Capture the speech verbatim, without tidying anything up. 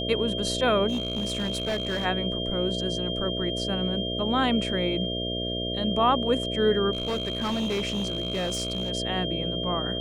It was bestowed, Mister Inspector having proposed as an appropriate sentiment, the lime trade, and Bob withdrew to report the commendations of the guests to Miss Abby in the bar.